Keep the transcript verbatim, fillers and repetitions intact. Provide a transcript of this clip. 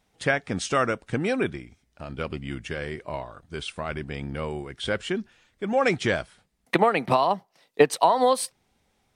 tech and startup community on W J R, this Friday being no exception. Good morning, Jeff. Good morning, Paul. It's almost